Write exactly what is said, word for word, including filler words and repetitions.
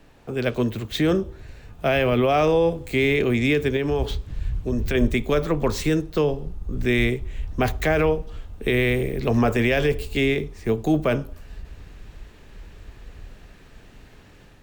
de la construcción ha evaluado que hoy día tenemos un treinta y cuatro por ciento de más caro eh, los materiales que se ocupan